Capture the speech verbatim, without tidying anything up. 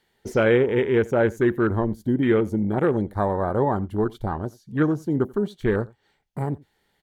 A S I Safer at Home Studios in Nederland, Colorado. I'm George Thomas. You're listening to First Chair, and